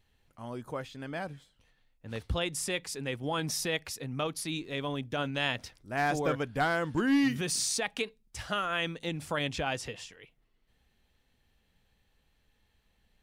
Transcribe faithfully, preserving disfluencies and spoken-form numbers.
Only question that matters. And they've played six, and they've won six, and Motzi, they've only done that last of a dying breed. The second time in franchise history.